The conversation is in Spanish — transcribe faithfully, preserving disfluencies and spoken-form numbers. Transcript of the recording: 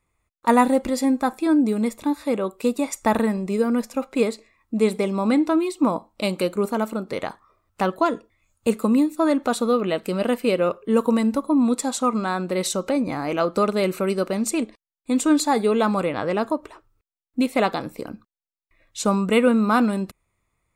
a la representación de un extranjero que ya está rendido a nuestros pies desde el momento mismo en que cruza la frontera. Tal cual. El comienzo del pasodoble al que me refiero lo comentó con mucha sorna Andrés Sopeña, el autor de El Florido Pensil, en su ensayo La morena de la copla. Dice la canción: sombrero en mano,